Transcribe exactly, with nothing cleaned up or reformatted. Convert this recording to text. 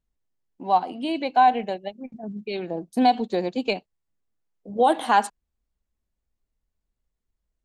वाह, ये बेकार रिडल है, के रिडल मैं पूछ रही थी, ठीक है। What has